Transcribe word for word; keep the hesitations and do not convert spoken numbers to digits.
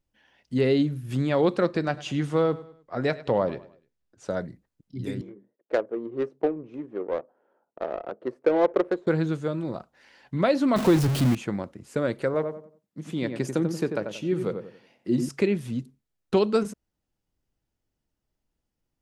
E aí vinha outra alternativa aleatória, sabe? E aí E ficava irrespondível a, a, a questão, a professora resolveu anular. Mas uma coisa que me chamou a atenção é que ela, enfim, a questão dissertativa, eu escrevi todas